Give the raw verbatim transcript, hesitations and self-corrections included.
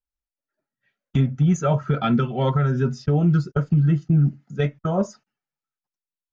Gilt dies auch für andere Organisationen des öffentlichen Sektors?